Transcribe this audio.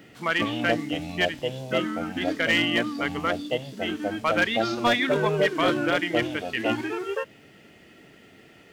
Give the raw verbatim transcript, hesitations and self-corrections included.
Решай, не сердись, ты скорее согласись. Подари свою любовь, не подари мне, что